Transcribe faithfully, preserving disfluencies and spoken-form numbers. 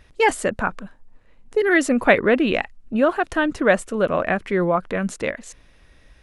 "Yes," said Papa. "Dinner isn't quite ready yet. You'll have time to rest a little after your walk downstairs."